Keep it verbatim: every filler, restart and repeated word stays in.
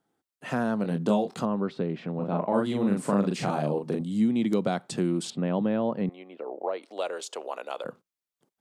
have an adult conversation without arguing in front of the child, then you need to go back to snail mail and you need to write letters to one another.